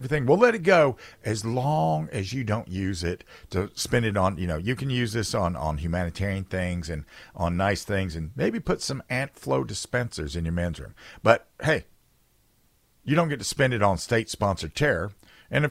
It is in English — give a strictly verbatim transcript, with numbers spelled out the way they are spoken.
everything. We'll let it go as long as you don't use it to spend it on, you know, you can use this on, on humanitarian things and on nice things and maybe put some ant flow dispensers in your men's room. But hey, you don't get to spend it on state-sponsored terror.